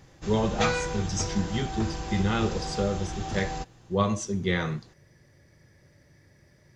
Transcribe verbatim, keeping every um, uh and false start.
brought us a distributed denial-of-service attack once again.